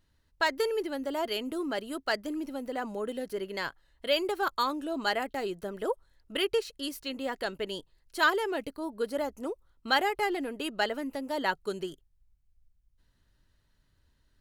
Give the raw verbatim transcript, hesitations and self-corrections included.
పద్దెనిమిది వందల రెండు మరియు పద్దెనిమిది వందల మూడులో జరిగిన రెండవ ఆంగ్లో మరాఠా యుద్ధంలో బ్రిటిష్ ఈస్ట్ ఇండియా కంపెనీ చాలామటుకు గుజరాత్ను మరాఠాల నుండి బలవంతంగా లాక్కుంది.